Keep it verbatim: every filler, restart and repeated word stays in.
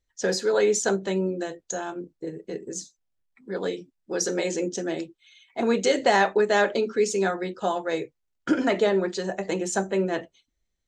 So it's really something that um, it, it is really was amazing to me. And we did that without increasing our recall rate, again, which is, I think is something that